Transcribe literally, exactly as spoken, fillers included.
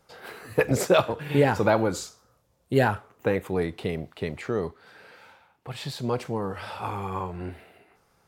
And so, yeah. so that was, yeah, thankfully came came true. But it's just a much more, um,